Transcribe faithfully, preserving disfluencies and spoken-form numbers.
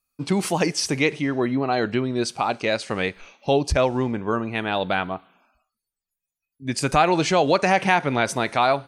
two flights to get here where you and I are doing this podcast from a hotel room in Birmingham, Alabama. It's the title of the show. What the heck happened last night, Kyle?